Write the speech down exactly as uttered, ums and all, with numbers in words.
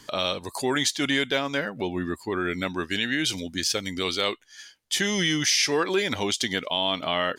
uh, recording studio down there where we recorded a number of interviews, and we'll be sending those out to you shortly and hosting it on our